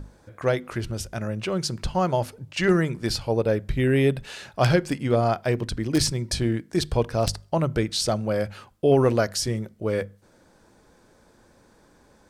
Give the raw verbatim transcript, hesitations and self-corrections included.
a great Christmas and are enjoying some time off during this holiday period. I hope that you are able to be listening to this podcast on a beach somewhere or relaxing where